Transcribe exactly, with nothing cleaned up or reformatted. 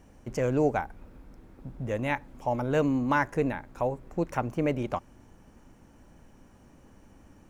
ไปเจอลูกอ่ะเดี๋ยวนี้พอมันเริ่มมากขึ้นอ่ะเขาพูดคำที่ไม่ดีต่อ